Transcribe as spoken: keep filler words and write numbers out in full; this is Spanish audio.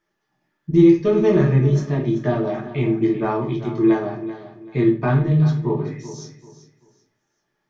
Director de la revista editada en Bilbao y titulada "El pan de los pobres".